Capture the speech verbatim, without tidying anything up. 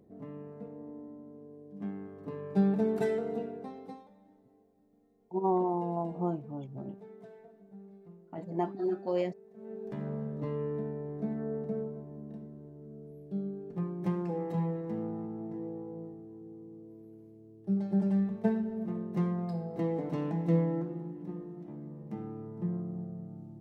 ああ、はいはいはい。あ、じゃ、なかなかおや